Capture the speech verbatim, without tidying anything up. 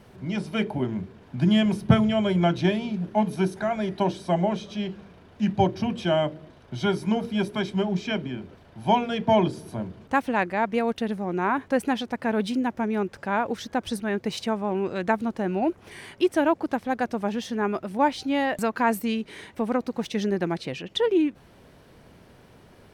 Niezwykłym dniem spełnionej nadziei, odzyskanej tożsamości i poczucia, że znów jesteśmy u siebie, w wolnej Polsce. Ta flaga biało-czerwona to jest nasza taka rodzinna pamiątka, uszyta przez moją teściową dawno temu. I co roku ta flaga towarzyszy nam właśnie z okazji powrotu Kościerzyny do macierzy, czyli